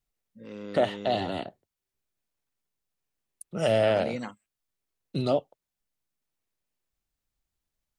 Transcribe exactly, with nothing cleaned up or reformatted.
Eh, Eh, la eh, balena? no,